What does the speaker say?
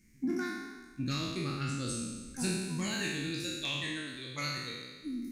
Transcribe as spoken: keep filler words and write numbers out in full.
गाँव की बात जों बड़ा देखो जों गाँव के अंदर बड़ा देखो